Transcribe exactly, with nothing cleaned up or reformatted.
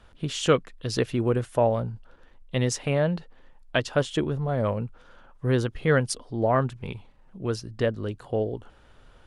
He shook as if he would have fallen. In his hand, I touched it with my own, for his appearance alarmed me, was deadly cold.